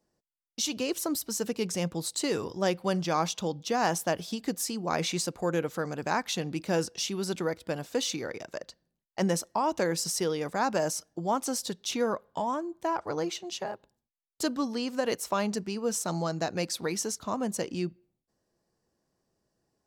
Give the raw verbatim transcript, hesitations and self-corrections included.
She gave some specific examples too, like when Josh told Jess that he could see why she supported affirmative action because she was a direct beneficiary of it. And this author, Cecilia Rabas, wants us to cheer on that relationship, to believe that it's fine to be with someone that makes racist comments at you.